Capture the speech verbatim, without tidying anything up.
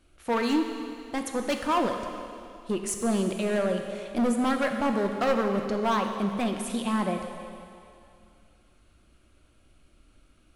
For you, that's what they call it," he explained airily, and as Margaret bubbled over with delight and thanks, he added,